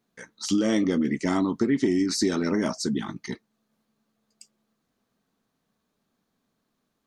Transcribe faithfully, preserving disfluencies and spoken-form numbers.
slang americano per riferirsi alle ragazze bianche.